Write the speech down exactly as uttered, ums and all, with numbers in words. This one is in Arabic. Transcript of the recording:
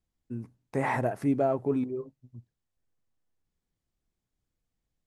تحرق فيه بقى كل يوم.